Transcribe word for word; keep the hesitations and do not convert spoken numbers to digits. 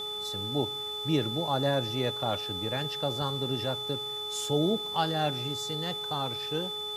bu. Bir, bu alerjiye karşı direnç kazandıracaktır. Soğuk alerjisine karşı